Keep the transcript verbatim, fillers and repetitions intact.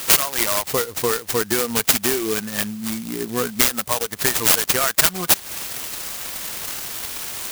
all of y'all for, for, for doing what you do and, and you, being the public officials that you are. Tell me what